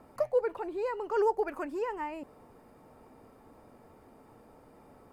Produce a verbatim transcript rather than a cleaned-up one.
ก็กูเป็นคนเหี้ยมึงก็รู้ว่ากูเป็นคนเหี้ยไง